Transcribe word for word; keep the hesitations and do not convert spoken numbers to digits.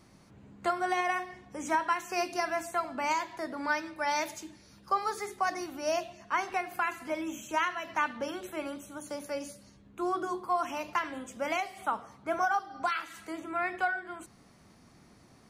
Então, galera, eu já baixei aqui a versão beta do Minecraft. Como vocês podem ver, a interface dele já vai estar bem diferente se você fez tudo corretamente, beleza, pessoal? Demorou bastante, demorou em torno de uns